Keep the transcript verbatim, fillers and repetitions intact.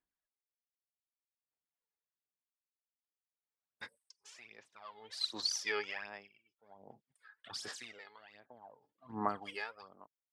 Sí, estaba muy sucio ya y como, no sé si le llaman allá como magullado, ¿no?